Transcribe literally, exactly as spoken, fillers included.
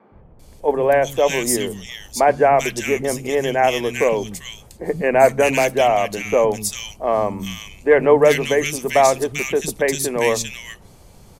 over the last several years. My job is to get him in and out of Latrobe, and I've done my job. And so um, there are no reservations about his participation or